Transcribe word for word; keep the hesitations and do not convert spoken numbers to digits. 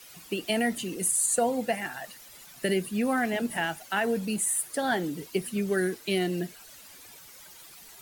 the energy is so bad that if you are an empath, I would be stunned if you were in